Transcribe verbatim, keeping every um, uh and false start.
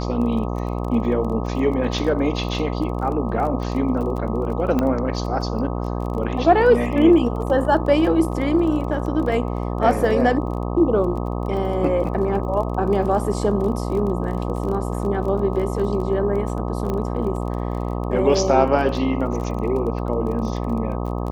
pensando em, em ver algum filme. Antigamente tinha que alugar um filme na locadora, agora não, é mais fácil, né? Agora, a gente agora é o streaming, você zapeia o streaming e tá tudo bem. Nossa, é, eu ainda me lembro, é, a, minha avó, a minha avó assistia muitos filmes, né? Falei assim, nossa, se minha avó vivesse hoje em dia, ela ia ser uma pessoa muito feliz. Eu é... gostava de ir na locadora, ficar olhando os filmes